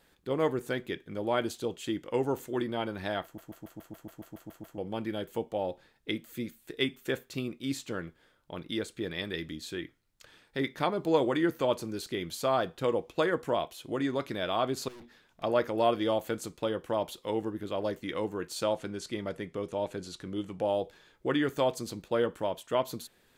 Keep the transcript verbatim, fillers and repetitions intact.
Don't overthink it, and the line is still cheap. Over forty-nine and a half. Monday Night Football, eight fifteen Eastern on E S P N and A B C. Hey, comment below. What are your thoughts on this game? Side, total, player props. What are you looking at? Obviously, I like a lot of the offensive player props over because I like the over itself in this game. I think both offenses can move the ball. What are your thoughts on some player props? Drop some...